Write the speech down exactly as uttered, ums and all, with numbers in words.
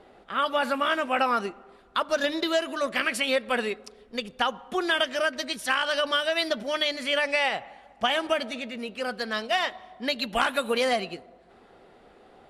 ஆபாசமான படம் அது. அப்போ ரெண்டு பேருக்குள்ள ஒரு கனெக்ஷன் ஏற்படுது. இன்னைக்கு தப்பு நடக்கிறதுக்கு சாதகமாகவே இந்த போனை என்ன செய்கிறாங்க, பயன்படுத்திக்கிட்டு நிற்கிறத நாங்கள் இன்னைக்கு பார்க்கக்கூடியதாக இருக்குது.